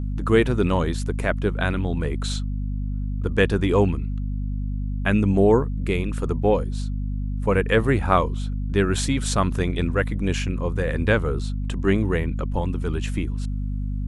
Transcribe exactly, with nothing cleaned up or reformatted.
The greater the noise the captive animal makes, the better the omen, and the more gain for the boys, for at every house they receive something in recognition of their endeavors to bring rain upon the village fields.